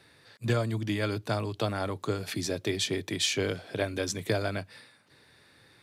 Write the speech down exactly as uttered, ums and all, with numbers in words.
de a nyugdíj előtt álló tanárok fizetését is rendezni kellene.